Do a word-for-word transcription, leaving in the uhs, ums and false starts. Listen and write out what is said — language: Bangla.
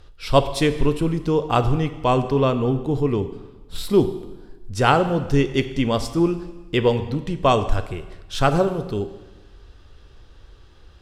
সবচেয়ে প্রচলিত আধুনিক পালতোলা নৌকা হল স্লুপ, যার মধ্যে একটি মাস্তুল এবং দুটি পাল থাকে, সাধারণত